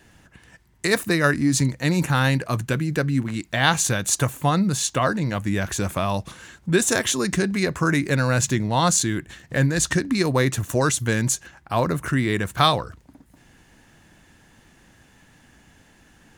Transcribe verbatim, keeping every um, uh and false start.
If they are using any kind of W W E assets to fund the starting of the X F L, this actually could be a pretty interesting lawsuit, and this could be a way to force Vince out of creative power.